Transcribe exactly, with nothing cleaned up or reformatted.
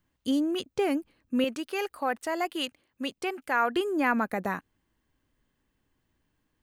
ᱤᱧ ᱢᱤᱫᱴᱟᱝ ᱢᱮᱰᱤᱠᱮᱞ ᱠᱷᱚᱨᱪᱟ ᱞᱟᱹᱜᱤᱫ ᱢᱤᱫᱴᱟᱝ ᱠᱟᱹᱣᱰᱤᱧ ᱧᱟᱢ ᱟᱠᱟᱫᱟ ᱾